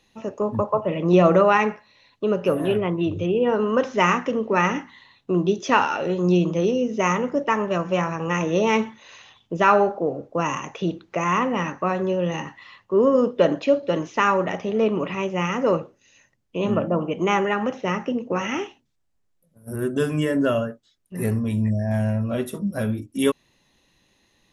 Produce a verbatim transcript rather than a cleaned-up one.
phải có, có có phải là nhiều đâu anh, nhưng mà kiểu như là nhìn thấy mất giá kinh quá. Mình đi chợ nhìn thấy giá nó cứ tăng vèo vèo hàng ngày ấy anh, rau củ quả thịt cá là coi như là cứ tuần trước tuần sau đã thấy lên một hai giá rồi. Thế nên bảo đồng Việt Nam đang mất giá kinh quá ấy. Ừ, đương nhiên rồi, tiền mình à, nói chung là bị yêu